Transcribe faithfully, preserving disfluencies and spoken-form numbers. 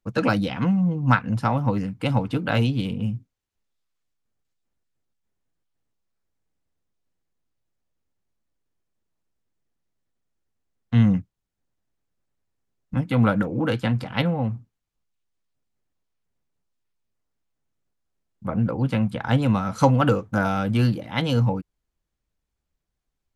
tức là giảm mạnh so với hồi cái hồi trước đây gì. Ừ, nói chung là đủ để trang trải đúng không? Vẫn đủ trang trải nhưng mà không có được ờ, dư dả như hồi.